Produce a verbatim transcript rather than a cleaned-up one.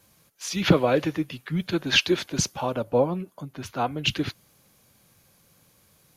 Sie verwaltete die Güter des Stiftes Paderborn und des Damenstiftes